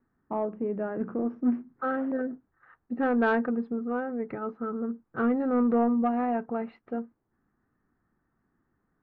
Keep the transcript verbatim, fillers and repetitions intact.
altı yedi aylık olsun. Aynen. Bir tane de arkadaşımız var, Müge Osan'ın. Aynen, onun doğumu bayağı yaklaştı.